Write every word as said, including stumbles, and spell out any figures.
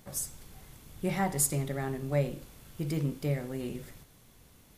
You had to stand around and wait. You didn't dare leave.